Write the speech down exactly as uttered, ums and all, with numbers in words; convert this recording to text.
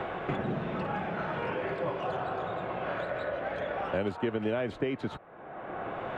And has given the United States its